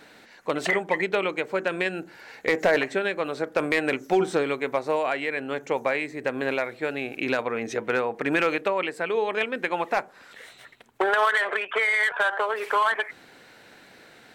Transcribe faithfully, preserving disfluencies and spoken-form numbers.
Conocer un poquito lo que fue también estas elecciones, conocer también el pulso de lo que pasó ayer en nuestro país y también en la región y, y la provincia. Pero primero que todo, les saludo cordialmente. ¿Cómo está? Hola, Enrique, a todos y todas.